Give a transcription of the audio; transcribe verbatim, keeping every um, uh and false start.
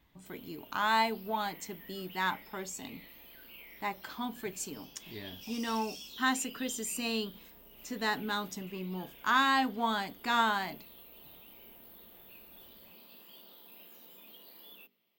for you. I want to be that person that comforts you. Yes. You know, Pastor Chris is saying to that mountain be moved. I want God